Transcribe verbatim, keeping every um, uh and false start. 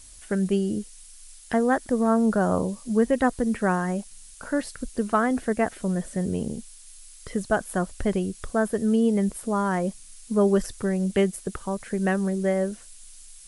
from thee. I let the wrong go, withered up and dry, cursed with divine forgetfulness in me. 'Tis but self-pity, pleasant, mean, and sly, low whispering bids the paltry memory live.